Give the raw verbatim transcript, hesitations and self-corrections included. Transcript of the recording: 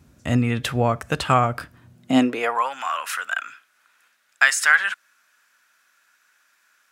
and needed to walk the talk and be a role model for them. I started